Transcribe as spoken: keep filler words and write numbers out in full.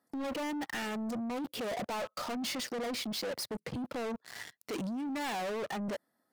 again and make it about conscious relationships with people that you know and that